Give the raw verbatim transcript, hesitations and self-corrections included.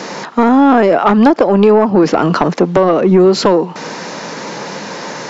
Ah, I'm not the only one who is uncomfortable. You also.